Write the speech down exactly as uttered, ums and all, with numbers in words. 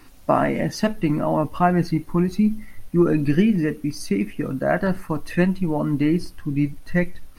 By accepting our privacy policy, you agree that we save your data for twenty-one days to detect